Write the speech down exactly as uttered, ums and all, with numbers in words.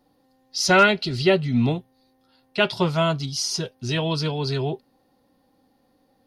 cinq via du Mont, quatre-vingt-dix, zéro zéro zéro.